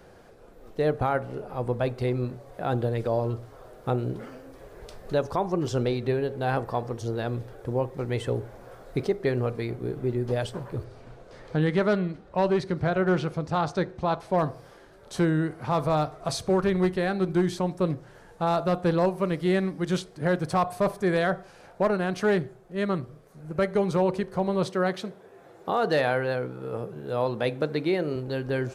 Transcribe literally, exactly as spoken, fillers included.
They're part of a big team in Donegal, and they have confidence in me doing it, and I have confidence in them to work with me, so we keep doing what we, we, we do best. And you're giving all these competitors a fantastic platform to have a, a sporting weekend and do something uh, that they love. And again, we just heard the top fifty there. What an entry, Eamon. The big guns all keep coming this direction. Oh, they are. They're uh, all big, but again, there, there's